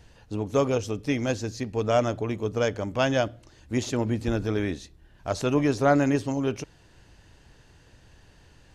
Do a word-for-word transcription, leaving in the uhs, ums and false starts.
zbog toga što tih mjesec i po dana koliko traje kampanja, više ćemo biti na televiziji. A sa druge strane nismo mogli čuti